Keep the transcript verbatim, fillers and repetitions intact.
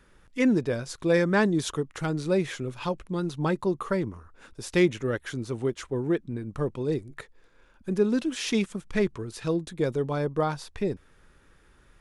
In the desk lay a manuscript translation of Hauptmann's Michael Kramer, the stage directions of which were written in purple ink, and a little sheaf of papers held together by a brass pin.